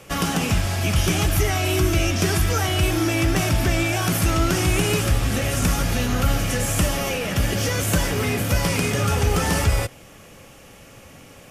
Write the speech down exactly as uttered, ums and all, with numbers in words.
You can't tame me, just blame me, make me obsolete. There's nothing left to say, just let me fade away.